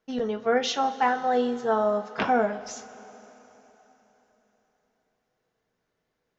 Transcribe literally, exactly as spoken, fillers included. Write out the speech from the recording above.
Universal families of curves.